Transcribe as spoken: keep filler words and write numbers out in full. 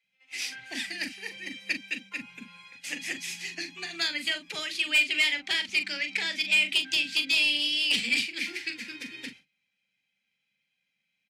My mom is so poor she waves around a popsicle and calls it air conditioning.